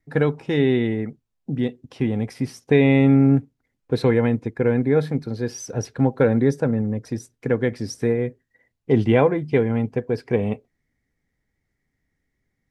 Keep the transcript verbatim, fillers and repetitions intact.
Creo que bien, que bien existen, pues obviamente creo en Dios, entonces así como creo en Dios también existe, creo que existe el diablo y que obviamente pues cree,